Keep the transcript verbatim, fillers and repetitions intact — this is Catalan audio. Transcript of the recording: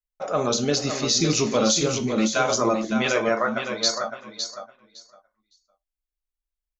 en les més difícils operacions militars de la Primera Guerra Carlista.